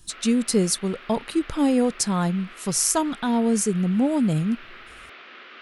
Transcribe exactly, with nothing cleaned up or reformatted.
duties will occupy your time for some hours in the morning